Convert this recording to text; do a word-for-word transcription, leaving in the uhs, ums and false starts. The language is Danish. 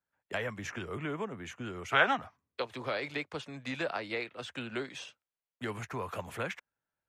Ja, jamen, vi skyder jo ikke løberne, vi skyder jo svanerne. Jo, du kan ikke ligge på sådan en lille areal og skyde løs. Jo, hvis du har camouflage.